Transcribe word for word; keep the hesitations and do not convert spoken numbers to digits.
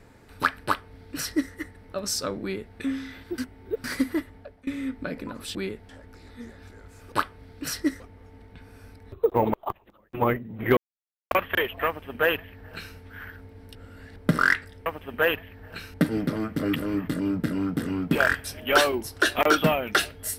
That was so weird. Making up shit. Oh my, my god. Fish, drop it to the bait. Drop it to the bait. Yeah, yo, ozone.